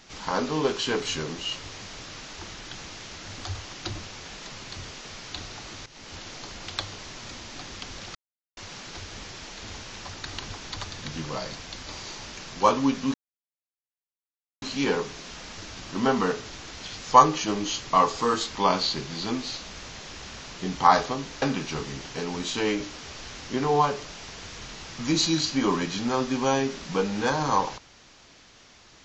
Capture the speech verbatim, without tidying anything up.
handle exceptions, divide. What we do here, remember, functions are first-class citizens in Python, advantage of it, and we say, you know what, this is the original divide, but now